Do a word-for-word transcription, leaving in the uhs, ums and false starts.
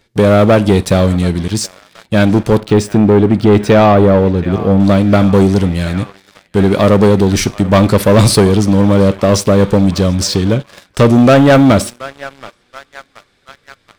Beraber G T A oynayabiliriz. Yani bu podcast'in böyle bir G T A ayağı olabilir. Online ben bayılırım yani. Böyle bir arabaya doluşup bir banka falan soyarız. Normal hayatta asla yapamayacağımız şeyler. Tadından yenmez.